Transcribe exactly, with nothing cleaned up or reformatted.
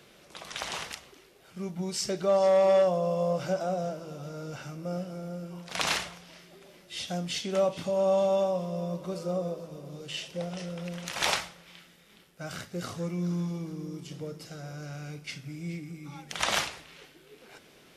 رو بوسگاه احمد شمشیرا پا گذاشتم، وقت خروج با تکبیر